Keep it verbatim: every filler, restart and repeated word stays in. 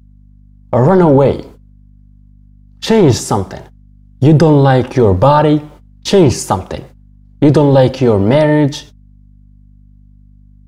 Run away. Change something. You don't like your body? Change something. You don't like your marriage?